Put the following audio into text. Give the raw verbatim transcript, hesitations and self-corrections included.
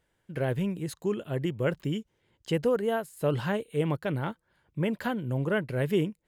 driving school ᱟᱹᱰᱤ ᱵᱟᱹᱲᱛᱤ ᱪᱮᱫᱚᱜ ᱨᱮᱭᱟᱜ ᱥᱚᱞᱦᱟᱭ ᱮᱢ ᱟᱠᱟᱱᱟ, ᱢᱮᱱᱠᱷᱟᱱ ᱱᱚᱝᱨᱟ ᱰᱨᱟᱭᱵᱷᱤᱝ